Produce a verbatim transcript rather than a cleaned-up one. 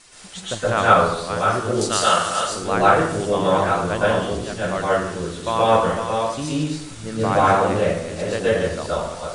Step out as the life-full son, the life-full one out of the home, and regarded to his father, seized him by the neck and steadied himself.